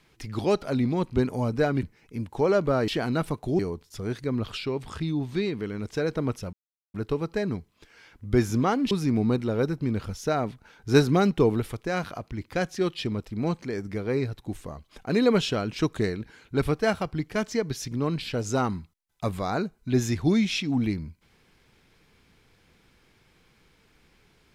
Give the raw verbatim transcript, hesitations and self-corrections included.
תגרות אלימות בין אוהדי המ... עם כל הבעיה שענף הקרוזיות צריך גם לחשוב חיובי ולנצל את המצב לטובתנו. בזמן שקרוזים עומד לרדת מנכסיו, זה זמן טוב לפתח אפליקציות שמתאימות לאתגרי התקופה. אני למשל שוקל לפתח אפליקציה בסגנון שזם, אבל לזיהוי שיעולים.